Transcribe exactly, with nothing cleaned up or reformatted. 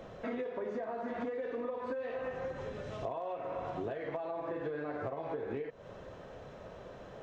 पैसे हासिल किए गए तुम लोग से, और लाइट वालों के जो है ना घरों पे रेट